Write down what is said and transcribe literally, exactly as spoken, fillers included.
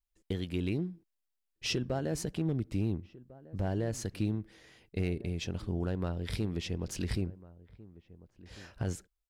הרגלים של בעלי עסקים אמיתיים, בעלי עסקים אה, אה, שאנחנו אולי מעריכים ושהם מצליחים. אז